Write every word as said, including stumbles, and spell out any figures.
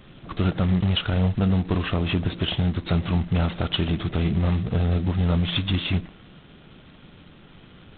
które tam mieszkają, będą poruszały się bezpiecznie do centrum miasta, czyli tutaj mam e, głównie na myśli dzieci.